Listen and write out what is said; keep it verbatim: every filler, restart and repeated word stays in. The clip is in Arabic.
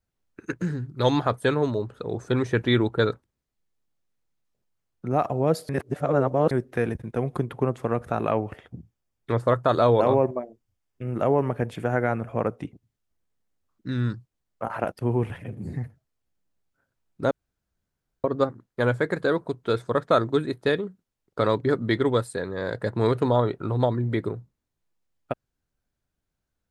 ان هم حابسينهم ومس- وفيلم شرير وكده. لا هو اصلا الدفاع انا بقى التالت، انت ممكن تكون اتفرجت على الاول. انا اتفرجت على الاول، اه. الاول ما مم، الاول ما كانش فيه حاجه عن الحوارات دي. امم. ما حرقتهولك. لا، برضه انا فاكر تقريبا كنت اتفرجت على الجزء التاني. كانوا بي- بيجروا بس، يعني كانت مهمتهم مع... ان هم عاملين بيجروا.